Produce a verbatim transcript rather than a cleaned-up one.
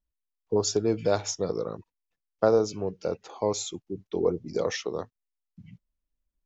حوصله بحث ندارم. بعد از مدتها سکوت دوباره بیدار شدم.